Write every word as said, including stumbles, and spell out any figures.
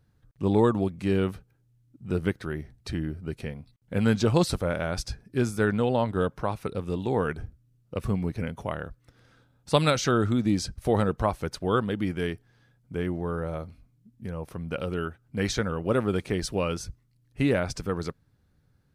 The Lord will give the victory to the king. And then Jehoshaphat asked, is there no longer a prophet of the Lord of whom we can inquire? So I'm not sure who these four hundred prophets were. Maybe they they were, uh, you know, from the other nation or whatever the case was. He asked if there was a